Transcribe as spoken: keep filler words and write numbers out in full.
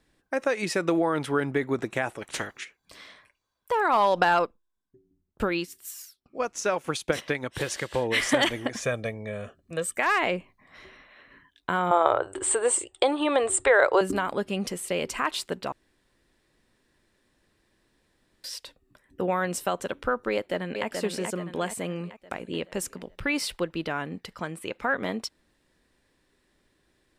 I thought you said the Warrens were in big with the Catholic Church. They're all about priests. What self-respecting Episcopal is sending... sending uh... This guy. Uh, so this inhuman spirit was not looking to stay attached to the doll. The Warrens felt it appropriate that an exorcism blessing by the Episcopal priest would be done to cleanse the apartment.